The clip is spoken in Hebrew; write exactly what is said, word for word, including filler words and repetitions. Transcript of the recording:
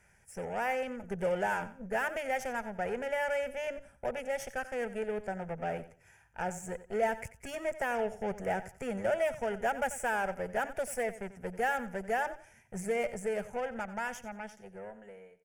צהריים גדולה, גם בגלל שאנחנו באים אליה רעבים, או בגלל שככה הרגילו אותנו בבית. אז להקטין את הארוחות, להקטין, לא לאכול גם בשר וגם תוספת וגם וגם, זה, זה יכול ממש ממש לגרום ל...